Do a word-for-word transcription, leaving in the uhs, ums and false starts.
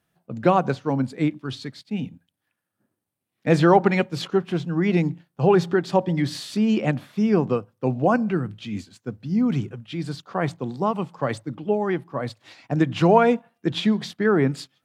of God. That's Romans eight, verse sixteen. As you're opening up the scriptures and reading, the Holy Spirit's helping you see and feel the, the wonder of Jesus, the beauty of Jesus Christ, the love of Christ, the glory of Christ, and the joy that you experience